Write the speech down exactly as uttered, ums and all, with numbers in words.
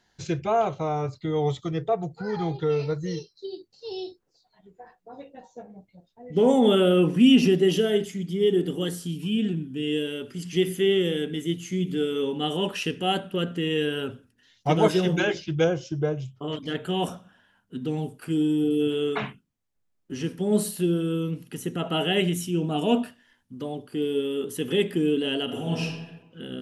Je sais pas, enfin, parce qu'on ne se connaît pas beaucoup, donc euh, vas-y. Bon, euh, oui, j'ai déjà étudié le droit civil, mais euh, puisque j'ai fait euh, mes études euh, au Maroc, je sais pas, toi, tu es, Ah, moi, je basé suis en... belge, je suis belge, je suis belge. Oh, d'accord. Donc, euh, je pense euh, que c'est pas pareil ici au Maroc. Donc, euh, c'est vrai que la, la branche